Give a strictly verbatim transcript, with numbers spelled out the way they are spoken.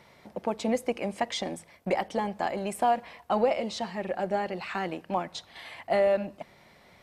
opportunistic infections بأتلانتا اللي صار أوائل شهر أذار الحالي مارش.